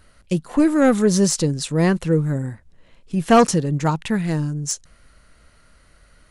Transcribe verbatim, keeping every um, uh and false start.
A quiver of resistance ran through her. He felt it and dropped her hands.